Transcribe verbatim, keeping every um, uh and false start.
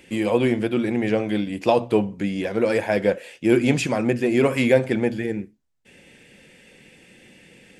يقعدوا ينفدوا الانمي جانجل، يطلعوا التوب، يعملوا اي حاجه، ي- يمشي مع الميد لين، يروح يجانك الميد لين.